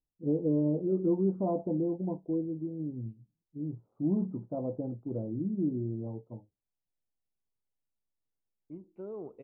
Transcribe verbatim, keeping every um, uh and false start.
É, é, eu, eu ouvi falar também alguma coisa de um, um surto que estava tendo por aí, Elton. Então,